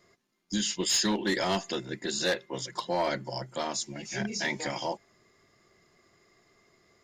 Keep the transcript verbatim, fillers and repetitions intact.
This was shortly after the "Gazette" was acquired by glassmaker Anchor Hock.